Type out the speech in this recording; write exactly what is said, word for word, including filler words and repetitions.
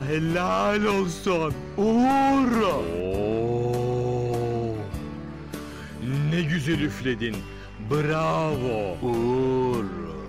Helal olsun. Uğur. Oo. Ne güzel üfledin. Bravo. Uğur.